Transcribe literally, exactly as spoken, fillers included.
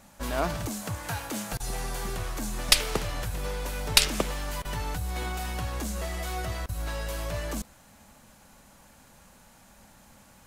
nữa.